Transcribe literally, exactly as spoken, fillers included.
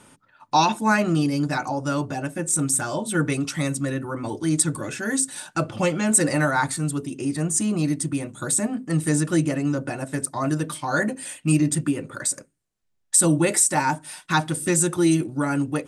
Offline meaning that although benefits themselves are being transmitted remotely to grocers, appointments and interactions with the agency needed to be in person, and physically getting the benefits onto the card needed to be in person. So W I C staff have to physically run W I C